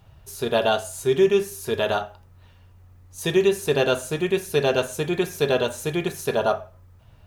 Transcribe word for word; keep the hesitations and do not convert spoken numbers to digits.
すららするるすららするるすららするるすららするるすららするるすらら